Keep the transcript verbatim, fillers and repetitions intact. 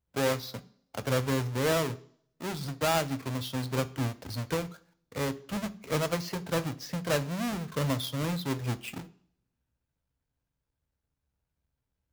possa, através dela, usar as informações gratuitas. Então, é, tudo, ela vai centralizar, centralizar informações, o objetivo.